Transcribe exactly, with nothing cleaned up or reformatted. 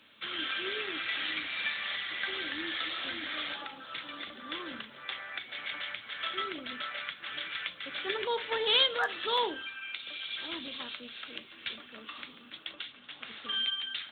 It's gonna go for him. Let's go. I will be happy to go for him.